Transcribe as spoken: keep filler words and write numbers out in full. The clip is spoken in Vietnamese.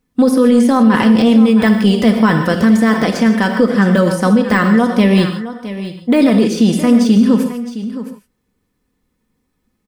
Một số lý do mà anh em nên đăng ký tài khoản và tham gia tại trang cá cược hàng đầu sáu mươi tám Lottery. Đây là địa chỉ xanh chín hục.